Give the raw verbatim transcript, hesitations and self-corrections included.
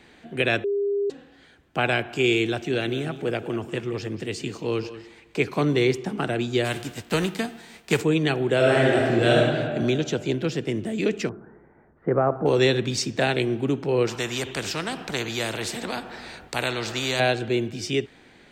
gratuitos para que la ciudadanía pueda conocer los entresijos que esconde esta maravilla arquitectónica que fue inaugurada en la ciudad en mil ochocientos setenta y ocho. Se va a poder visitar en grupos de diez personas previa reserva para los días veintisiete